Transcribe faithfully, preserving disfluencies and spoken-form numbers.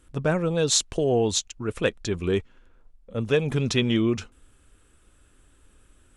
The Baroness paused reflectively, and then continued,